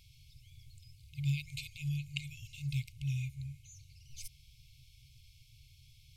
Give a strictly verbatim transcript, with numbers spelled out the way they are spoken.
Die beiden Kinder wollten lieber unentdeckt bleiben.